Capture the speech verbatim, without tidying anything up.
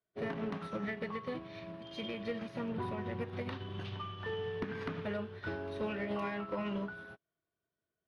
हम लोग सोल्डर कर देते हैं। चलिए जल्दी से हम लोग सोल्डर करते हैं। हेलो सोल्डरिंग आयरन को हम लोग